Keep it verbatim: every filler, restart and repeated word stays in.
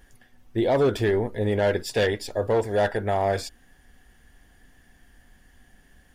The other two, in the United States, are both recognized